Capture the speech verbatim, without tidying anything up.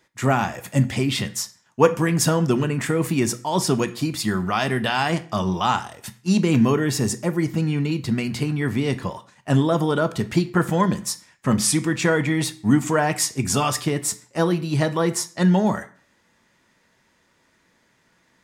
drive, and patience. What brings home the winning trophy is also what keeps your ride or die alive. eBay Motors has everything you need to maintain your vehicle and level it up to peak performance, from superchargers, roof racks, exhaust kits, L E D headlights, and more.